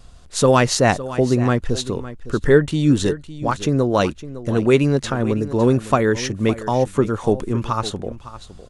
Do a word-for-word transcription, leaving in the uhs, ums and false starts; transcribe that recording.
So I sat, holding my pistol, prepared to use it, watching the light, and awaiting the time when the glowing fire should make all further hope impossible.